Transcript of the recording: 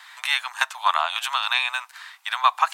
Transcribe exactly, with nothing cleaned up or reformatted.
정기예금 해두거나 요즘에 은행에는 이른바